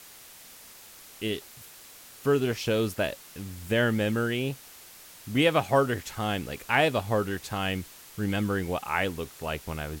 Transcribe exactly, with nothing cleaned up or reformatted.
it further shows that their memory, we have a harder time. Like, I have a harder time remembering what I looked like when I was